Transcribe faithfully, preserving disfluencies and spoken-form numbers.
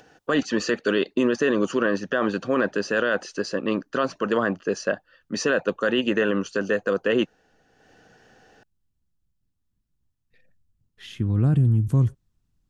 Valitsemissektori investeeringud suurenesid peamiselt hoonetesse ja rajatistesse ning transpordivahenditesse, mis seletab ka riigitellimustel tehtavate ehit. Scivolare ogni volta